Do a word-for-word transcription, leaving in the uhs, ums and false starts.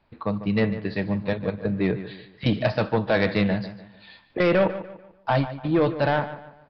continente, según tengo entendido. Sí, hasta Punta Gallinas. Pero hay otra